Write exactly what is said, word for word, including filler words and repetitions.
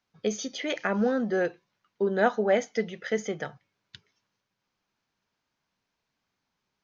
est situé à moins de au nord-ouest du précédent.